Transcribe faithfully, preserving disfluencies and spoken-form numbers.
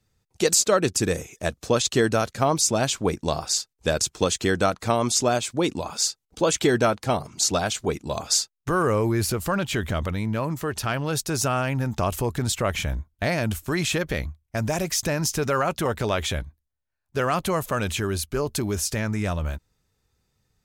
Get started today at plushcare.com slash weight loss. That's plushcare.com slash weight loss. plushcare.com slash weight loss. Burrow is a furniture company known for timeless design and thoughtful construction and free shipping, and that extends to their outdoor collection. Their outdoor furniture is built to withstand the element.